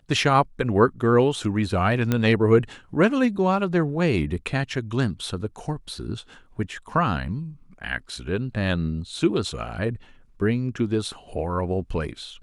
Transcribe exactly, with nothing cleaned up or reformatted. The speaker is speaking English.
The shop and work girls who reside in the neighborhood readily go out of their way to catch a glimpse of the corpses which crime, accident, and suicide bring to this horrible place.